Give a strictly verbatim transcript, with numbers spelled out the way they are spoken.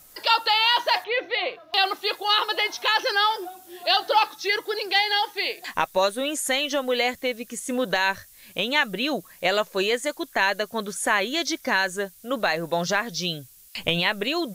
Eu tenho essa aqui, fi. Eu não fico com arma dentro de casa, não. Eu troco tiro com ninguém, não, fi. Após o incêndio, a mulher teve que se mudar. Em abril, ela foi executada quando saía de casa no bairro Bom Jardim. Em abril,